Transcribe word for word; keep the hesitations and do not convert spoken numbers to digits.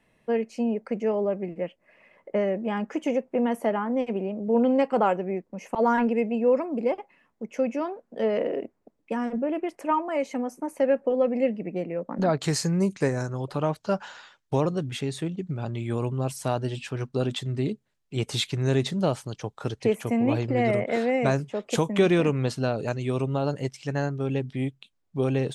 için yıkıcı olabilir. Ee, yani küçücük bir mesela ne bileyim burnun ne kadar da büyükmüş falan gibi bir yorum bile bu çocuğun e, yani böyle bir travma yaşamasına sebep olabilir gibi geliyor bana. Ya kesinlikle yani o tarafta bu arada bir şey söyleyeyim mi? Hani yorumlar sadece çocuklar için değil, yetişkinler için de aslında çok kritik, çok vahim bir Kesinlikle, durum. evet, Ben çok çok kesinlikle. görüyorum mesela yani yorumlardan etkilenen böyle büyük böyle